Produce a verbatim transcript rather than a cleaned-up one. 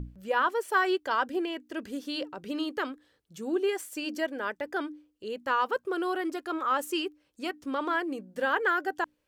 व्यावसायिकाभिनेतृभिः अभिनीतं Julius Caesar नाटकम् एतावत् मनोरञ्जकम् आसीत् यत् मम निद्रा नागता।